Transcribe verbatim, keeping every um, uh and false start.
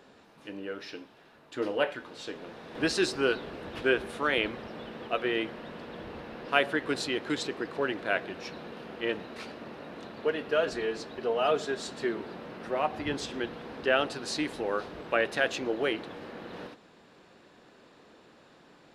in the ocean to an electrical signal. This is the, the frame of a high-frequency acoustic recording package. And what it does is it allows us to drop the instrument down to the seafloor by attaching a weight.